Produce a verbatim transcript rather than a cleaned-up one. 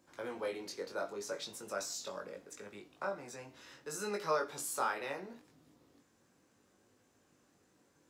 I've been waiting to get to that blue section since I started. It's going to be amazing. This is in the color Poseidon.